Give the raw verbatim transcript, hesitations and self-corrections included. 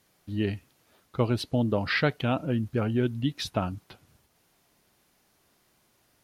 liés, correspondant chacun à une période distincte.